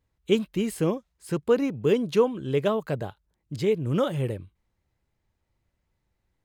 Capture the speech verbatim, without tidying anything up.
ᱤᱧ ᱛᱤᱥᱦᱚᱸ ᱥᱟᱹᱯᱟᱹᱨᱤ ᱵᱟᱹᱧ ᱡᱚᱢ ᱞᱮᱜᱟᱣᱟᱠᱟᱫᱟ ᱡᱮ ᱱᱩᱱᱟᱹᱜ ᱦᱮᱲᱮᱢ !